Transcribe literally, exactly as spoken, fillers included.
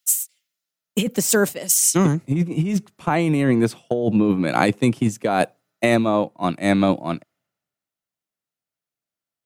hit the surface. All right. He, he's pioneering this whole movement. I think he's got ammo on ammo on